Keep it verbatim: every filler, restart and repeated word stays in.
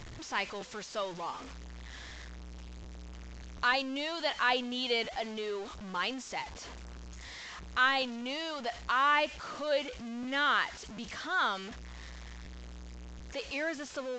cycle for so long. I knew that I needed a new mindset. I knew that I could not become the irresistible